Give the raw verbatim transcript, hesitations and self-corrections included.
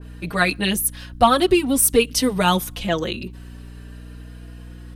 greatness, Barnaby will speak to Ralph Kelly.